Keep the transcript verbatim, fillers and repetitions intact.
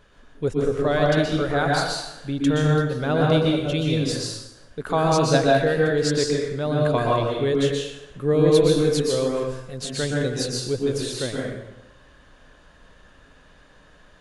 with propriety perhaps be termed the malady of genius, the cause of that characteristic melancholy which grows with its growth and strengthens with its strength.